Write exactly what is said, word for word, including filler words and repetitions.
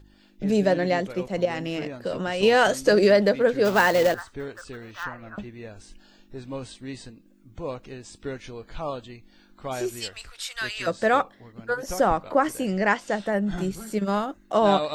vivano gli altri italiani, ecco, ma io sto vivendo proprio male dalla Spirit Series shown on P B S. His most recent book is Spiritual Ecology, Cry of the Earth. Sì, sì, mi cucino io, però non so, qua si ingrassa tantissimo. Oh,